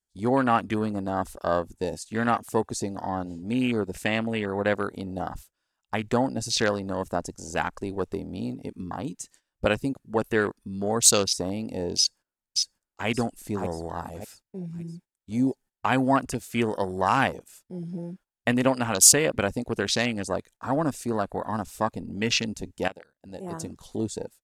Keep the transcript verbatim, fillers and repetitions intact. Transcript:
you're not doing enough of this. You're not focusing on me or the family or whatever enough. I don't necessarily know if that's exactly what they mean. It might, but I think what they're more so saying is, I don't feel alive. Mm-hmm. You, I want to feel alive. Mm-hmm. And they don't know how to say it, but I think what they're saying is like, I want to feel like we're on a fucking mission together and that yeah. it's inclusive.